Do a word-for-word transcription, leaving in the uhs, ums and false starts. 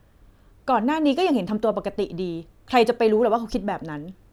ก่อนหน้านี้ก็ยังเห็นทำตัวปกติดีใครจะไปรู้หรอว่าเขาคิดแบบนั้น